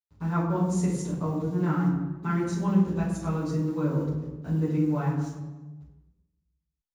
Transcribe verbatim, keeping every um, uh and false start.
I have one sister older than I, married to one of the best fellows in the world, and living west.